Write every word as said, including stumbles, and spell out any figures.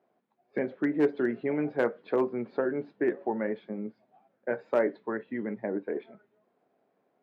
Since prehistory, humans have chosen certain spit formations as sites for human habitation.